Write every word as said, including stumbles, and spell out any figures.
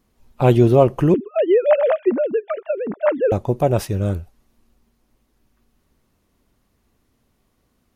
Ayudó al club a llegar a la final departamental de la Copa Nacional.